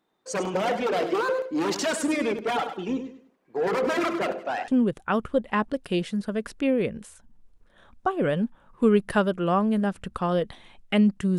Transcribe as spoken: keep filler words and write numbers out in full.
संभाजीराजे यशस्वीरित्या आपली घोडदौड करतायत. With outward applications of experience. Byron, who recovered long enough to call it enthusiasm,